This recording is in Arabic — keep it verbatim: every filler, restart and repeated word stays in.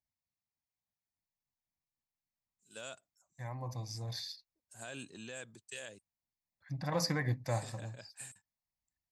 لا. يا عم ما تهزرش. هل اللاعب بتاعي؟ انت خلاص كده جبتها خلاص.